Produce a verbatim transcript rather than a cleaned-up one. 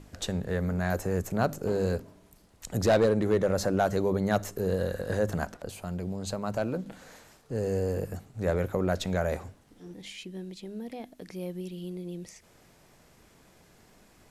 ችን የምናያት እህት ናት እግዚአብሔር እንዲሁ የደረሰላት የጎበኛት እህት ናት እሷን ደግሞ እንሰማታለን እግዚአብሔር ከሁላችን ጋር ይሁን እሺ በመጀመሪያ እግዚአብሔር ይሄንን የምስ